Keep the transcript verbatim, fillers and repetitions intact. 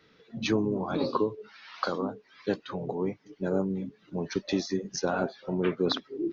by'umwuhariko akaba yatunguwe na bamwe mu nshuti ze za hafi bo muri Gospel